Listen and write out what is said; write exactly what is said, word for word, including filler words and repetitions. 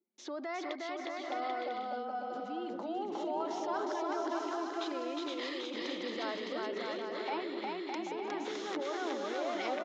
so that, so that uh, we go for some kind of change which is desirable, and, and this is a forum where